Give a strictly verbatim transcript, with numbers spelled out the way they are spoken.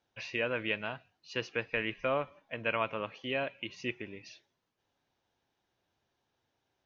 En la Universidad de Viena se especializó en dermatología y sífilis.